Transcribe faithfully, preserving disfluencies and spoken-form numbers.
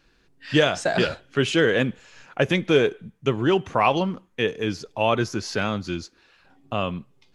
Yeah, so. yeah, for sure. And I think the the real problem, as odd as this sounds, is um,